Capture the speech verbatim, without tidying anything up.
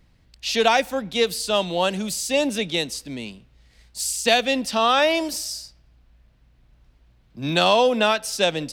should I forgive someone who sins against me? Seven times? No, not seven